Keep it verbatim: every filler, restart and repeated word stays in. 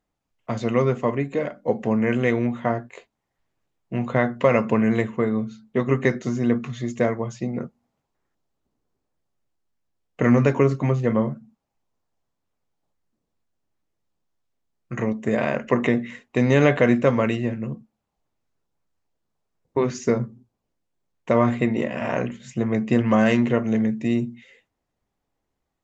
¿Hacerlo de fábrica o ponerle un hack? Un hack para ponerle juegos. Yo creo que tú sí le pusiste algo así, ¿no? Pero no te acuerdas cómo se llamaba. Rotear, porque tenía la carita amarilla, ¿no? Justo. Estaba genial. Pues le metí el Minecraft, le metí